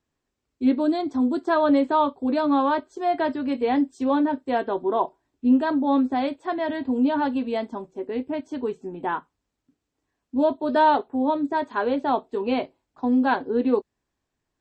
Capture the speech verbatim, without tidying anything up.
일본은 정부 차원에서 고령화와 치매가족에 대한 지원 확대와 더불어 민간보험사의 참여를 독려하기 위한 정책을 펼치고 있습니다. 무엇보다 보험사 자회사 업종에 건강, 의료,